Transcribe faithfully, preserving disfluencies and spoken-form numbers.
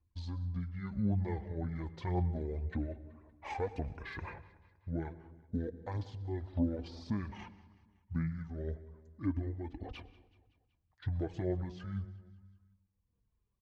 زندگی او نهایتاً به آنجا ختم نشه و با عزم راسخ به این راه ادامه داد. چون وقت آن رسید